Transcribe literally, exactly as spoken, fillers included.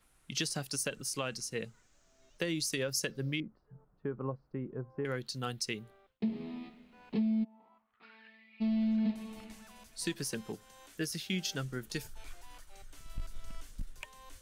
You just have to set the sliders here. There you see I've set the mute to a velocity of zero to nineteen. Super simple. There's a huge number of different